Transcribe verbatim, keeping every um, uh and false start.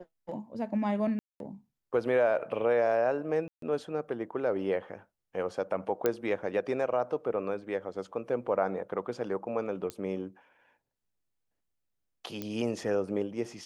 o sea, como algo nuevo. Pues mira, realmente no es una película vieja, eh, o sea, tampoco es vieja, ya tiene rato, pero no es vieja, o sea, es contemporánea, creo que salió como en el dos mil quince, dos mil dieciséis.